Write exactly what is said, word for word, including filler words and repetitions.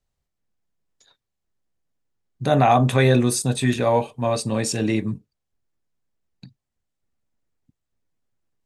Dann Abenteuerlust natürlich auch, mal was Neues erleben.